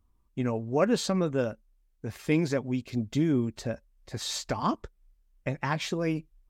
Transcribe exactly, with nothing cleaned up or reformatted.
you know, what are some of the, the things that we can do to, to stop and actually